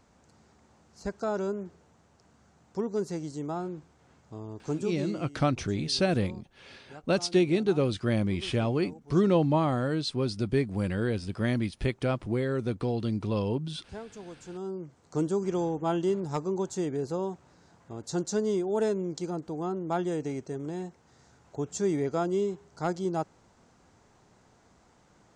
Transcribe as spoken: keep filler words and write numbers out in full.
색깔은 붉은색이지만 in a country setting. Let's dig into those Grammys, shall we? Bruno Mars was the big winner as the Grammys picked up where the Golden Globes. 태양초 고추는 건조기로 말린 화근 고추에 비해서 천천히 오랜 기간 동안 말려야 되기 때문에 고추의 외관이 각이 낮